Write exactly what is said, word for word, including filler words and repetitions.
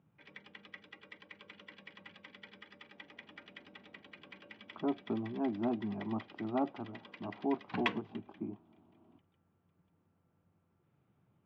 Как поменять задние амортизаторы на форд фокусе три?